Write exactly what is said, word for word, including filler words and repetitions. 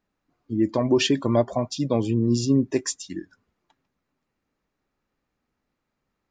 Il est embauché comme apprenti dans une usine textile.